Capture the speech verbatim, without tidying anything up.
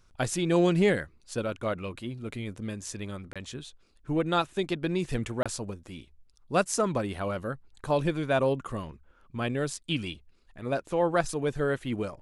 "I see no one here," said Utgard-Loki, looking at the men sitting on the benches, "who would not think it beneath him to wrestle with thee. Let somebody, however, call hither that old crone, my nurse Ili, and let Thor wrestle with her if he will."